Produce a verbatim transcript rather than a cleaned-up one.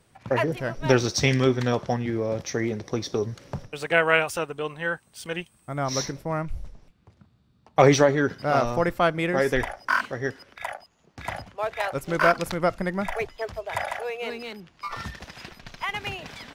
Right here. There's a team moving up on you, uh, tree in the police building. There's a guy right outside the building here, Smitty. I know, I'm looking for him. Oh, he's right here. Uh, uh forty-five meters. Right there. Right here. Mark out. Let's move up, let's move up, Kenigma. Wait, cancel that. Going in. Going in. Enemy!